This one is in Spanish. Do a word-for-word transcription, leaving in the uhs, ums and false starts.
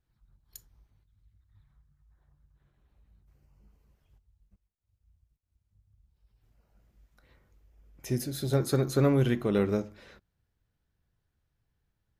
Sí, su- su- suena, suena muy rico, la verdad.